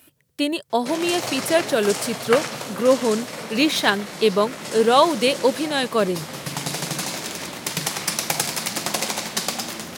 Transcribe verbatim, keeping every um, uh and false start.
তিনি অহমীয়া ফিচার চলচ্চিত্র গ্রহণ, রিশাং এবং রউদে অভিনয় করেন।